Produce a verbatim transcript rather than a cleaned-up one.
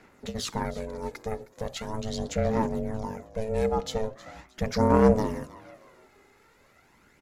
describing like the, the challenges that you have in your life, being able to, to draw on that